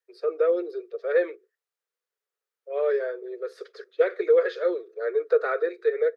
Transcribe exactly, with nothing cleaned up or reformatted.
سان داونز انت فاهم. اه يعني بس بشكل وحش قوي، يعني انت تعادلت هناك